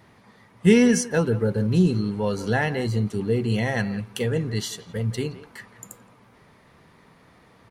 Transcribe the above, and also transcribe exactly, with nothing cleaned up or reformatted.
His elder brother Neil was land agent to Lady Anne Cavendish Bentinck.